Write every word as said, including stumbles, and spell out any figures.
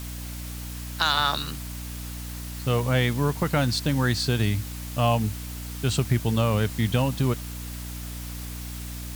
Um, so, hey, real quick on Stingray City, um, just so people know, if you don't do it